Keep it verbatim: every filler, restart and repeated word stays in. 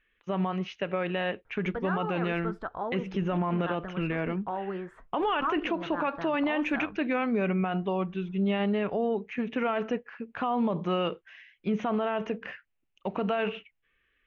zaman işte böyle çocukluğuma dönüyorum. Eski zamanları hatırlıyorum. Ama artık çok sokakta oynayan çocuk da görmüyorum ben doğru düzgün. Yani o kültür artık kalmadı. İnsanlar artık o kadar